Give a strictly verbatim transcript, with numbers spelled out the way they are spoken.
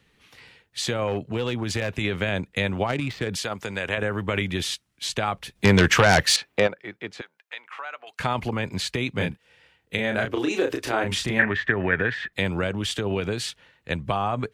So Willie was at the event, and Whitey said something that had everybody just stopped in their tracks. And it, it's an incredible compliment and statement. And I believe at the time Stan was still with us, and Red was still with us, and Bob